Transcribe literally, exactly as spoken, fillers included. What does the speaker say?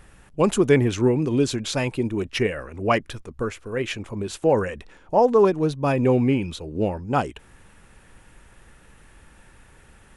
Once within his room, the lizard sank into a chair and wiped the perspiration from his forehead, although it was by no means a warm night.